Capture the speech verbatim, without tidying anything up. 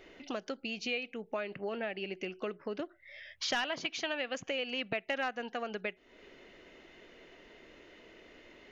ಮತ್ತು PGI two point ಓ ನ ಅಡಿಯಲ್ಲಿ ತಿಳ್ಕೊಳ್ಬಹುದು. ಶಾಲಾ ಶಿಕ್ಷಣ ವ್ಯವಸ್ಥೆಯಲ್ಲಿ ಬೆಟರ್ ಆದಂತ ಒಂದು ಬೆಟ್